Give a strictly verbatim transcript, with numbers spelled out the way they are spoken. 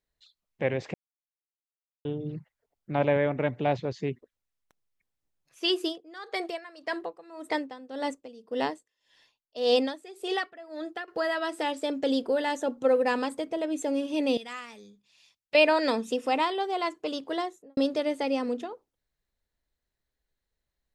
pero es que no le veo un reemplazo así. Sí, sí, no te entiendo, a mí tampoco me gustan tanto las películas. Eh, no sé si la pregunta pueda basarse en películas o programas de televisión en general, pero no, si fuera lo de las películas, no me interesaría mucho.